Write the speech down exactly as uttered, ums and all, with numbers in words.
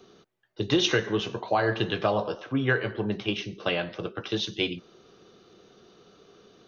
The district was required to develop a three-year implementation plan for the participating.